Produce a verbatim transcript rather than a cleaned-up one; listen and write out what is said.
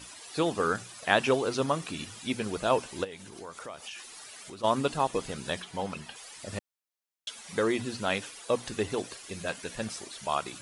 Silver, agile as a monkey, even without leg or crutch, was on the top of him next moment, and had buried his knife up to the hilt in that defenseless body.